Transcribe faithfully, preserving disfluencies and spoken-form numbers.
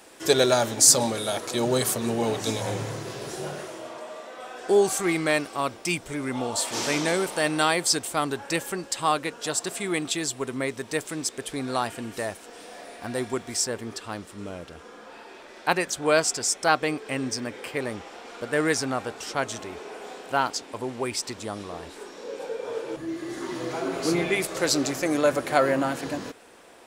Still alive in somewhere, like you're away from the world, innit? All three men are deeply remorseful. They know if their knives had found a different target just a few inches would have made the difference between life and death, and they would be serving time for murder. At its worst, a stabbing ends in a killing, but there is another tragedy, that of a wasted young life. When you leave prison, do you think you'll ever carry a knife again?